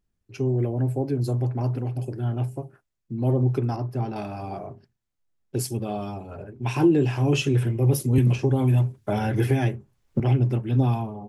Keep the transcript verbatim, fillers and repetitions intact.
شو لو انا فاضي نظبط ميعاد نروح ناخد لنا لفه. المره ممكن نعدي على اسمه ده محل الحواوشي اللي في امبابة، اسمه ايه المشهور قوي ده، آه، الرفاعي. نروح نضرب لنا